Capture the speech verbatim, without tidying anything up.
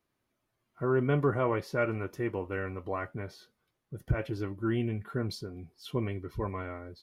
I remember how I sat in the table there in the blackness, with patches of green and crimson swimming before my eyes.